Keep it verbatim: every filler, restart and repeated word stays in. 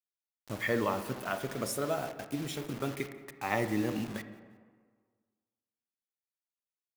طب حلو على فكرة على فكرة بس أنا بقى أكيد مش هاكل بانكيك عادي اللي أنا م